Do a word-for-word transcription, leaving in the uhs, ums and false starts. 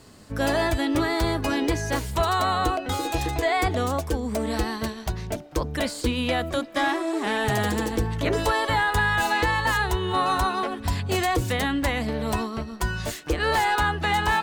Caer de nuevo en esa foto de locura, hipocresía total. ¿Quién puede hablar del amor y defenderlo? ¿Quién levante la